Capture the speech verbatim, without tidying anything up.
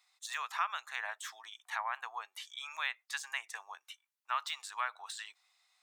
只有他们可以来处理台湾的问题，因为这是内政问题，然后禁止外国势力